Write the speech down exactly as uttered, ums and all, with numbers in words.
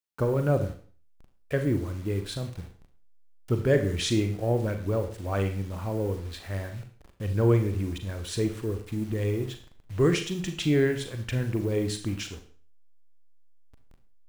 Go another. Everyone gave something. The beggar, seeing all that wealth lying in the hollow of his hand, and knowing that he was now safe for a few days, burst into tears and turned away speechless.